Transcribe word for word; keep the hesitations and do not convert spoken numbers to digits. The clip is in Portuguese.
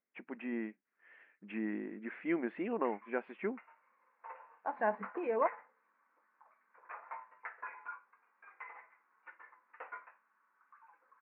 tipo de, de, de filme, assim, ou não? Já assistiu? Ah, já assisti, eu gosto.